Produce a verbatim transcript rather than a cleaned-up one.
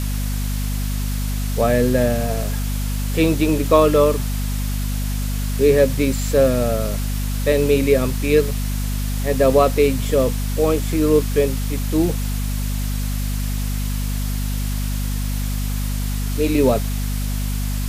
While uh, changing the color, we have this uh, ten milliampere and a wattage of zero point zero two two milliwatt.